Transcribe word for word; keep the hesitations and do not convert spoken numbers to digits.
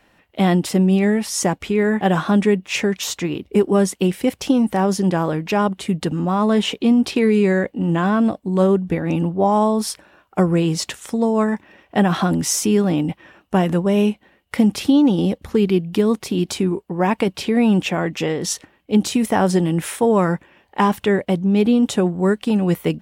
And Tamir Sapir at one hundred Church Street. It was a fifteen thousand dollars job to demolish interior non-load-bearing walls, a raised floor, and a hung ceiling. By the way, Contini pleaded guilty to racketeering charges in two thousand four after admitting to working with the